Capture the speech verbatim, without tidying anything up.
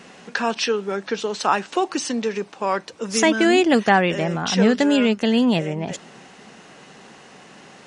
cultural workers also. I focus in the report women. စိုက်ပျိုးရေးလုပ်သားတွေထဲမှာအမျိုးသမီးတွေကလေးငယ်တွေနဲ့